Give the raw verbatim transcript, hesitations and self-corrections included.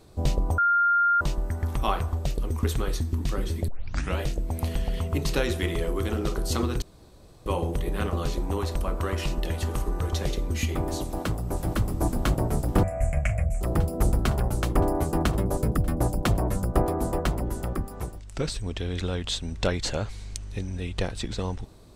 Hi, I'm Chris Mason from ProSig. In today's video we're going to look at some of the involved in analysing noise and vibration data from rotating machines. First thing we'll do is load some data. In the D A T S example